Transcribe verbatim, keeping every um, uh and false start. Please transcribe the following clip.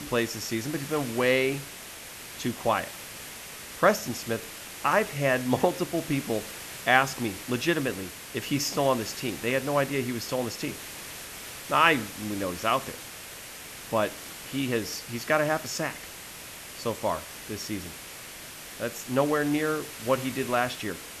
plays this season, but he's been way too quiet. Preston Smith, I've had multiple people ask me legitimately if he's still on this team. They had no idea he was still on this team. Now, I we know he's out there, but he has he's got a half a sack so far this season. That's nowhere near what he did last year.